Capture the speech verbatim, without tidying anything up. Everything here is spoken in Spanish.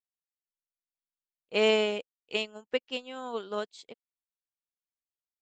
Eh, en un pequeño lodge